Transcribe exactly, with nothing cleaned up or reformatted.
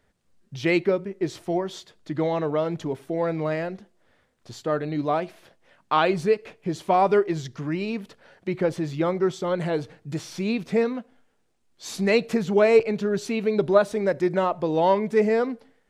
Jacob is forced to go on a run to a foreign land to start a new life. Isaac, his father, is grieved because his younger son has deceived him, snaked his way into receiving the blessing that did not belong to him.